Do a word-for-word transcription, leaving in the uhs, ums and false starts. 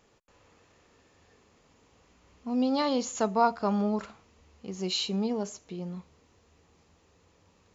у меня есть собака мур и защемило спину